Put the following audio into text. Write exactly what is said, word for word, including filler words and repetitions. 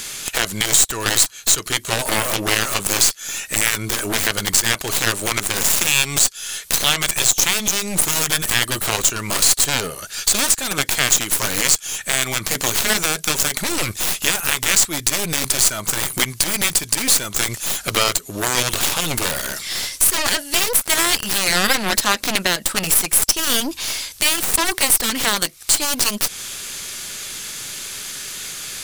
have news stories so people are aware of this. And we have an example here of one of their themes. Climate is changing, food and agriculture must too. So that's kind of a catchy phrase, and when people hear that, they'll think, hmm, yeah, I guess we do need to something. We do need to do something about world hunger. So events that year, and we're talking about twenty sixteen, they focused on how the changing